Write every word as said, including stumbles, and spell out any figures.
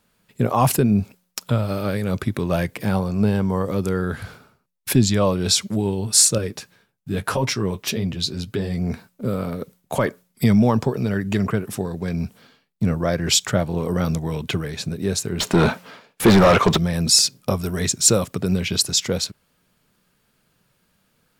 you know, often, uh, you know, people like Alan Lim or other physiologists will cite the cultural changes as being uh, quite, you know, more important than are given credit for when, you know, riders travel around the world to race. And that, yes, there's the physiological demands of the race itself, but then there's just the stress of